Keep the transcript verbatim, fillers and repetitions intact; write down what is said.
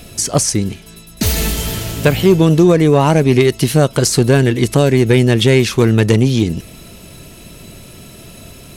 الصيني. ترحيب دولي وعربي لاتفاق السودان الإطاري بين الجيش والمدنيين.